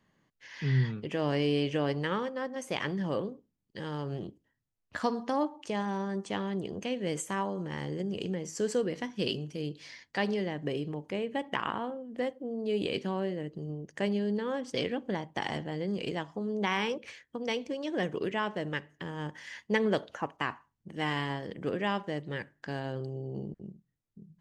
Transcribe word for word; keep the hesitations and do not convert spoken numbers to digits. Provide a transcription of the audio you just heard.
Ừ. rồi rồi nó nó nó sẽ ảnh hưởng ờ, không tốt cho cho những cái về sau, mà Linh nghĩ mà xui xui bị phát hiện thì coi như là bị một cái vết đỏ, vết như vậy thôi là coi như nó sẽ rất là tệ, và Linh nghĩ là không đáng. Không đáng, thứ nhất là rủi ro về mặt ờ, năng lực học tập, và rủi ro về mặt ờ,